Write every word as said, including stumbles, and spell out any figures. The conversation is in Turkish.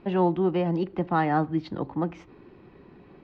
olduğu ve hani ilk defa yazdığı için okumak istedim.